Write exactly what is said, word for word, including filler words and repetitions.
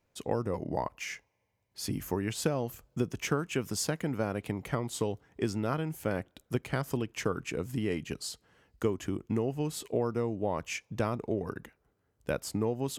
Ordo Watch. See for yourself that the Church of the Second Vatican Council is not in fact the Catholic Church of the ages. Go to novus ordo watch dot org. That's novus